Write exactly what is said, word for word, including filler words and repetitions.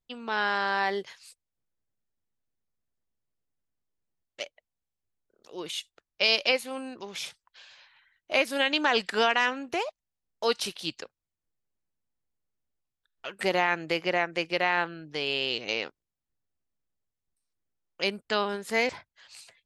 Animal. eh, ush, eh, es un, ush, ¿es un animal grande o chiquito? Grande, grande, grande. Entonces,